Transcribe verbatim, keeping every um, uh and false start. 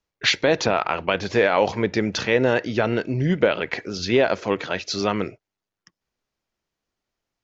Später arbeitete er auch mit dem Trainer Jan Nyberg sehr erfolgreich zusammen.